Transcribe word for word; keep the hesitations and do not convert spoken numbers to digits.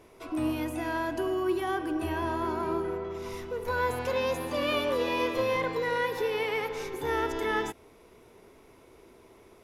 Не задуй огня, воскресенье вербное, завтра...